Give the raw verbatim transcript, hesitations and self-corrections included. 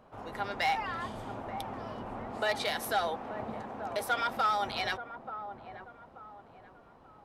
We coming back. But yeah, so it's on my phone and I'm